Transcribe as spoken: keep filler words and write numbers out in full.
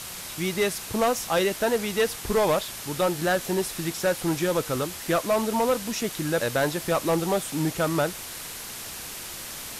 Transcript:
V D S Plus, ayrıca V D S Pro var. Buradan dilerseniz fiziksel sunucuya bakalım. Fiyatlandırmalar bu şekilde. E, bence fiyatlandırma mükemmel.